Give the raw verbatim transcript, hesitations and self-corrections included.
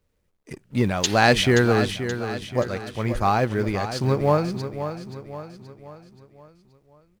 You know, last you know, year there was, year, last what, like twenty-five really excellent ones?